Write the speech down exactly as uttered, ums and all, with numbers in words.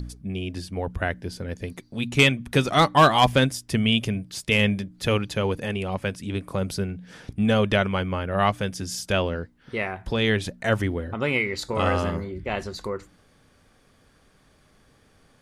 needs more practice, and I think we can, because our, our offense, to me, can stand toe-to-toe with any offense, even Clemson, no doubt in my mind. Our offense is stellar. Yeah. Players everywhere. I'm looking at your scores, um, and you guys have scored